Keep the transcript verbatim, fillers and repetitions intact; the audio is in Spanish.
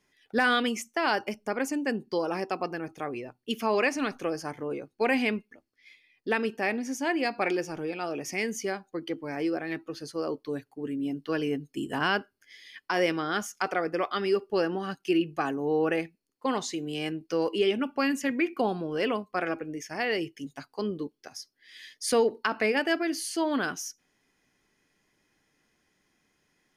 La amistad está presente en todas las etapas de nuestra vida y favorece nuestro desarrollo. Por ejemplo, la amistad es necesaria para el desarrollo en la adolescencia porque puede ayudar en el proceso de autodescubrimiento de la identidad. Además, a través de los amigos podemos adquirir valores, conocimiento y ellos nos pueden servir como modelos para el aprendizaje de distintas conductas. So, apégate a personas